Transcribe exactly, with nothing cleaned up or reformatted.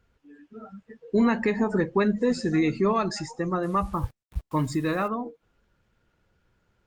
Una queja frecuente se dirigió al sistema de mapa, considerado